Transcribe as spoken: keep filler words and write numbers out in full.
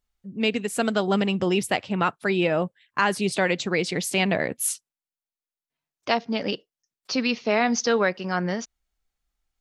maybe the, some of the limiting beliefs that came up for you as you started to raise your standards? Definitely. To be fair, I'm still working on this.